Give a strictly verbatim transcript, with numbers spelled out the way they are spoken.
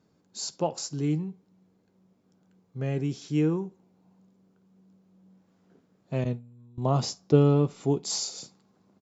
Sportslink, Mediheal, and MasterFoods.